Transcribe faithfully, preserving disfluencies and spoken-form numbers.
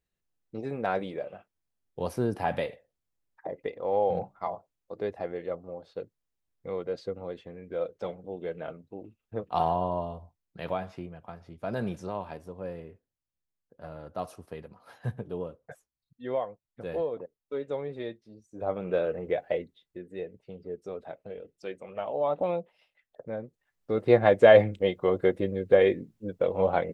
你是哪里人啊？我是台北。台北哦，嗯，好，我对台北比较陌生，因为我的生活圈是只有中部跟南部。哦，没关系，没关系，反正你之后还是会呃到处飞的嘛。如果希望对。我有追踪一些技师他们的那个 I G，就之前听一些座谈会有追踪到，哇，他们可能昨天还在美国，隔天就在日本或韩